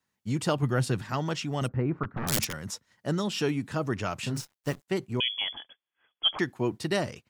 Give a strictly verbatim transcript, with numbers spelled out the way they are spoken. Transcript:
You tell Progressive how much you want to pay for car insurance, and they'll show you coverage options that fit your your quote today